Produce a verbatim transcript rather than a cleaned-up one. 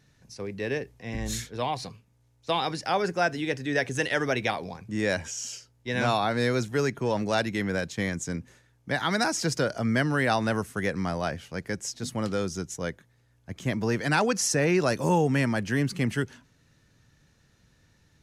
So we did it, and it was awesome. So I was I was glad that you got to do that because then everybody got one. Yes. You know? No, I mean, it was really cool. I'm glad you gave me that chance. And, man, I mean, that's just a, a memory I'll never forget in my life. Like, it's just one of those that's like, I can't believe. And I would say, like, oh, man, my dreams came true.